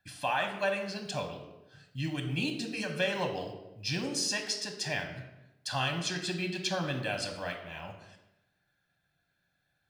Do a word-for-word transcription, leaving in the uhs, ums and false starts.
five weddings in total. You would need to be available June sixth to ten. Times are to be determined as of right now.